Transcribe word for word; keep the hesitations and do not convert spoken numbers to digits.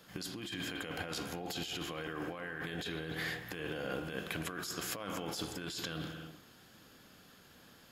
This Bluetooth hookup has a voltage divider wired into it that, uh, that converts the five volts of this down